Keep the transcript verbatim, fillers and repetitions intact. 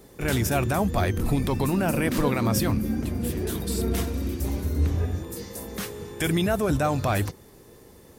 Realizar downpipe junto con una reprogramación. Terminado el downpipe,